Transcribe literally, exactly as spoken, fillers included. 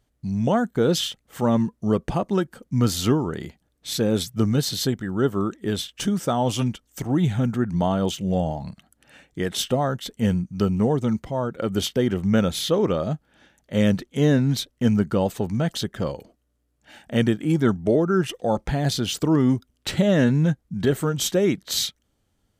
Marcus from Republic, Missouri, says the Mississippi River is two thousand three hundred miles long. It starts in the northern part of the state of Minnesota and ends in the Gulf of Mexico. And it either borders or passes through ten different states.